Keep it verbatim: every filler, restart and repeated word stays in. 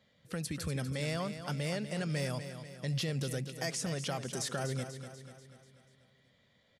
difference between a male, a man and a male, and Jim does an excellent job at describing it.